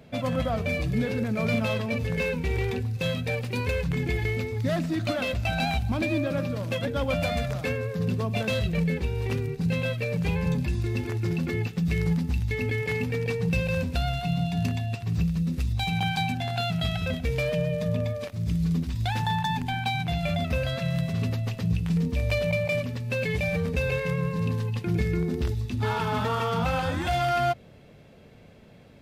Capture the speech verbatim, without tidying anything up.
Bobeda living in Northern Ireland. K Secret, Managing Director, Better West Africa. God bless you.